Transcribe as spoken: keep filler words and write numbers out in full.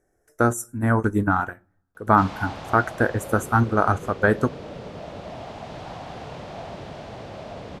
Estas neordinare, kvankam fakte estas angla alfabeto